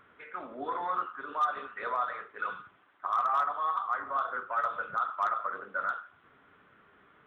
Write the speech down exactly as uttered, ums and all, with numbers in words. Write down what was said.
ஒரு ஒரு திருமாலின் தேவாலயத்திலும் சாதாரணமாக ஆழ்வார்கள் பாடல்கள் தான் பாடப்படுகின்றன.